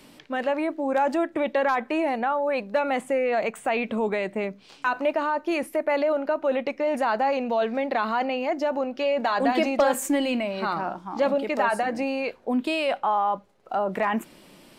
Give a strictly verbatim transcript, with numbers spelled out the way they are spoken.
मतलब ये पूरा जो ट्विटराटी है ना वो एकदम ऐसे एक्साइट हो गए थे। आपने कहा कि इससे पहले उनका पॉलिटिकल ज़्यादा इन्वॉल्वमेंट रहा नहीं है, जब उनके दादाजी पर्सनली नहीं हाँ, था हाँ, जब उनके दादाजी उनके ग्रैंड